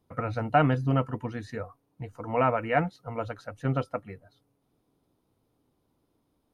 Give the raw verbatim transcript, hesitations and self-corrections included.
representar més d'una proposició, ni formular variants amb les excepcions establides.